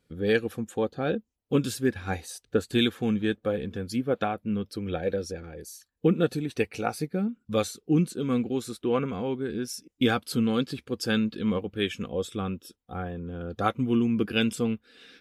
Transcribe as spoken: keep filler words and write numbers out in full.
wäre vom Vorteil. Und es wird heiß. Das Telefon wird bei intensiver Datennutzung leider sehr heiß. Und natürlich der Klassiker, was uns immer ein großes Dorn im Auge ist. Ihr habt zu neunzig Prozent im europäischen Ausland eine Datenvolumenbegrenzung.